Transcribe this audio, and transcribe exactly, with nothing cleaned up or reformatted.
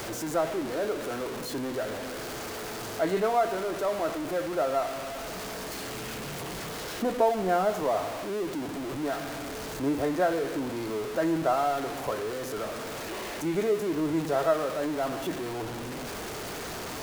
စဉ်းစားတွေ့တယ်လို့ကျွန်တော်တို့ဆွေးနွေးကြတယ်အရင်တော့ကကျွန်တော်တို့အကြောင်းမှာသင်ခဲ့ဘူးတာကနှစ်ပေါင်းများစွာဒီအတူတူအမြနေထိုင်ကြတဲ့အတူတွေကိုတိုင်းရင်းသားလို့ခေါ်တယ်ဆိုတော့ဒီကနေ့အထိလူဟင်ဂျာကတော့တိုင်းရင်းသားမဖြစ်သေးဘူး